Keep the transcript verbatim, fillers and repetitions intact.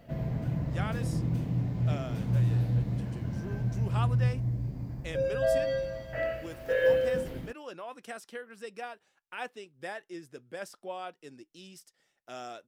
Giannis, uh, uh, Drew, Drew Holiday, and Middleton with Lopez in the middle and all the cast of characters they got. I think that is the best squad in the East. Uh,